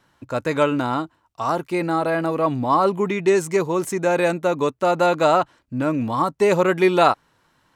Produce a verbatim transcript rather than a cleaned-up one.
ಕತೆಗಳ್ನ RK. Narayan ಅವ್ರ ಮಾಲ್ಗುಡಿ ಡೇಸ್ಗೆ ಹೋಲ್ಸಿದಾರೆ ಅಂತ ಗೊತ್ತಾದಾಗ ನಂಗ್ ಮಾತೇ ಹೊರಡ್ಲಿಲ್ಲ.